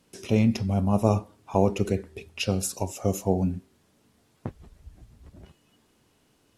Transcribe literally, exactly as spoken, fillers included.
I explained to my mother how to get pictures of her phone.